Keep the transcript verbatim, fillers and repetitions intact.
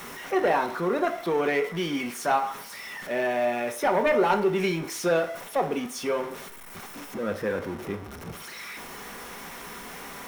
ed è anche un redattore di ILSA. Eh, stiamo parlando di Lynx. Fabrizio. Buonasera a tutti.